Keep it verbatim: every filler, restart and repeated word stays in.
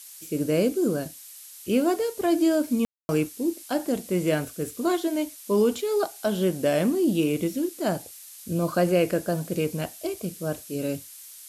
всегда и было. И вода, проделав немалый путь от артезианской скважины, получала ожидаемый ей результат. Но хозяйка конкретно этой квартиры